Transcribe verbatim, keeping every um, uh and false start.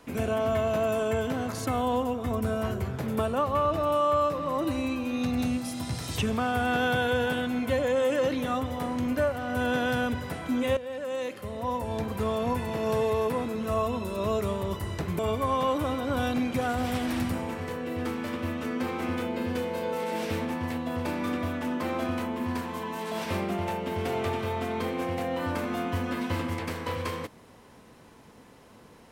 رقصانم ملالی نیست که من گریاندم یک عمر دنیا را بانگم.